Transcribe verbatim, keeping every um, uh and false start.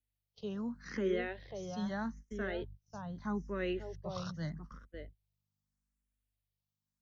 Cyw, chaea, sia, saith, cowbois, bochdy.